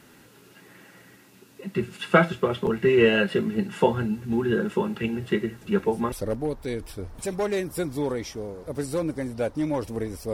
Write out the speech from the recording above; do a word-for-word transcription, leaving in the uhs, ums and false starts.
Det første spørgsmål, det er simpelthen, får han mulighed, eller får han pengene til det? De har brugt meget. Работает. Тем более цензура еще. Оппозиционный кандидат не может выразить